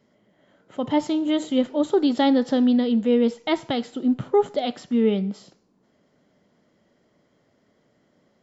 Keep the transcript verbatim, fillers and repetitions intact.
for passengers we have also designed the terminal in various aspects to improve the experience